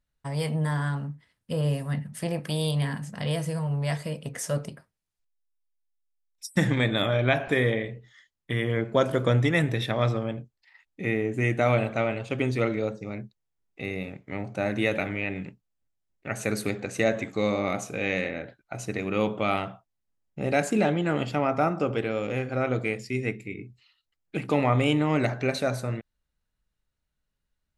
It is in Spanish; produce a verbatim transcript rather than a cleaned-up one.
a Vietnam, eh, bueno, Filipinas, haría así como un viaje exótico. Bueno, hablaste eh, cuatro continentes ya más o menos. Eh, sí, está bueno, está bueno. Yo pienso igual que vos, igual. Eh, me gustaría también hacer sudeste asiático, hacer, hacer Europa. Eh, Brasil a mí no me llama tanto, pero es verdad lo que decís de que es como ameno, las playas son